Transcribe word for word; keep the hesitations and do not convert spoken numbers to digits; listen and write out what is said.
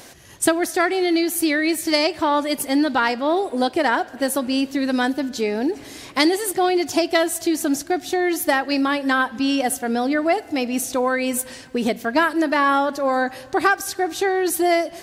So we're starting a new series today called It's in the Bible, Look It Up. This will be through the month of June. And this is going to take us to some scriptures that we might not be as familiar with, maybe stories we had forgotten about, or perhaps scriptures that